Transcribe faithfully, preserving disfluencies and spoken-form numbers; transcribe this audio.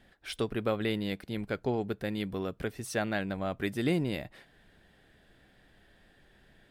что прибавление к ним какого бы то ни было профессионального определения